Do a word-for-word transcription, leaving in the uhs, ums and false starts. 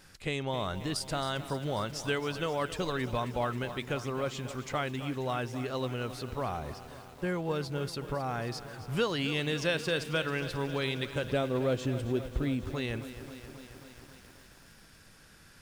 came on. This time, for once, there was no artillery bombardment because the Russians were trying to utilize the element of surprise. There was no surprise. Vili and his S S veterans were waiting to cut down the Russians with pre-planned